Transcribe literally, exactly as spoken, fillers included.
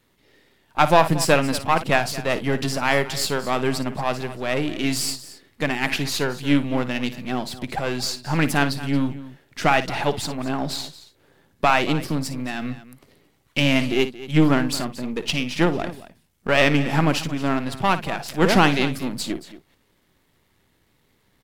I've often said on this podcast that your desire to serve others in a positive way is going to actually serve you more than anything else, because how many times have you tried to help someone else by influencing them, and it, you learned something that changed your life, right? I mean, how much do we learn on this podcast? We're trying to influence you.